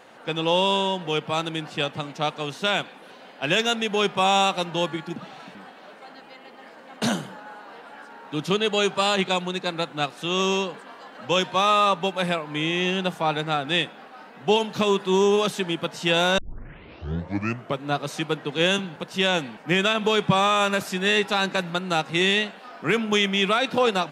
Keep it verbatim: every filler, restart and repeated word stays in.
กันโลบอยปานามินเชียทางชาเกาเซอะไรงั้นมีบอยปากันโดบิตุดูชุนในบอยปาฮิกามุนิกันรัตนักซูบอยปาบอมเฮอร์มีนาฟาเลนานี่บอมเข้าตัวสิมีปัจจัยปัจนักสิบันตุกเอ็นปัจจัยนี่นั่นบอยปานาสิเนจานกันมันนักเฮริมมีมีไรถ้อยนัก